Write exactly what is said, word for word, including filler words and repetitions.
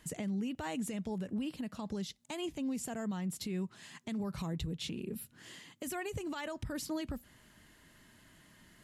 and lead by example that we can accomplish anything we set our minds to and work hard to achieve. Is there anything vital personally, professionally,